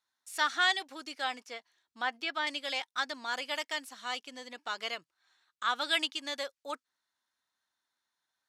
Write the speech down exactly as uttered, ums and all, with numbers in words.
സഹാനുഭൂതി കാണിച്ച് മദ്യപാനികളെ അത് മറികടക്കാൻ സഹായിക്കുന്നതിനു പകരം അവഗണിക്കുന്നത് ഒട്ടും